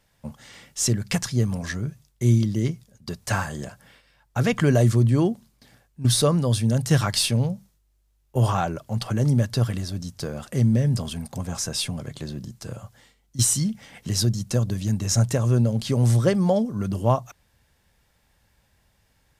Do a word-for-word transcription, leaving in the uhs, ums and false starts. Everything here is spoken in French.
C'est le quatrième enjeu et il est de taille. Avec le live audio, nous sommes dans une interaction orale entre l'animateur et les auditeurs, et même dans une conversation avec les auditeurs. Ici, les auditeurs deviennent des intervenants qui ont vraiment le droit